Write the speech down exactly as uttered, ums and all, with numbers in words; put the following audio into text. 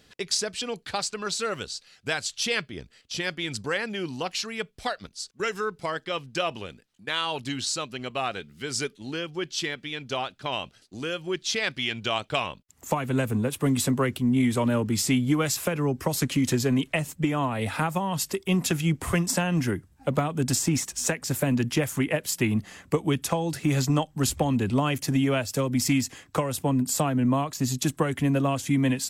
Exceptional customer service. That's Champion. Champion's brand new luxury apartments. River Park of Dublin. Now do something about it. Visit live with champion dot com. live with champion dot com. five eleven, let's bring you some breaking news on L B C. U S federal prosecutors and the F B I have asked to interview Prince Andrew about the deceased sex offender Jeffrey Epstein, but we're told he has not responded. Live to the U S, to L B C's correspondent Simon Marks. This has just broken in the last few minutes.